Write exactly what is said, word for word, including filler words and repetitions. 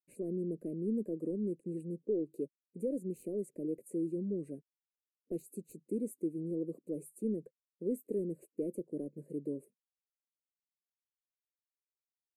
шла мимо камина к огромной книжной полке, где размещалась коллекция ее мужа. Почти четыреста виниловых пластинок, выстроенных в пять аккуратных рядов.